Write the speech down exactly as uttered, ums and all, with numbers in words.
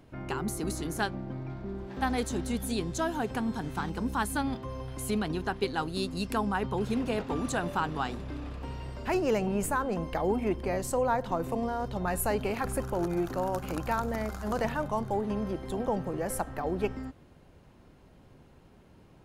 減少損失。但係隨住自然災害更頻繁咁發生，市民要特別留意已購買保險嘅保障範圍。喺二零二三年九月嘅蘇拉颱風啦，同埋世紀黑色暴雨嗰個期間呢，我哋香港保險業總共賠咗十九億。